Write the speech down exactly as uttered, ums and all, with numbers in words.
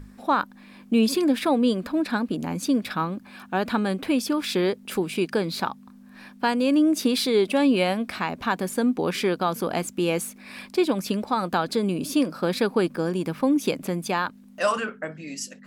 化，女性的寿命通常比男性长，而她们退休时储蓄更少。反年龄歧视专员凯·帕特森博士告诉 S B S， 这种情况导致女性和社会隔离的风险增加。Elder abuse